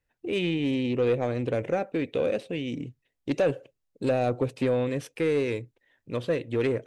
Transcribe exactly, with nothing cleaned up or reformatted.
y lo dejaban entrar rápido y todo eso y, y tal. La cuestión es que, no sé, yo dije,